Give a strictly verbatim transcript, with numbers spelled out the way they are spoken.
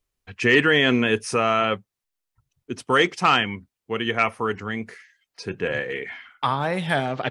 Jadrian, it's uh, it's break time. What do you have for a drink today? I have, I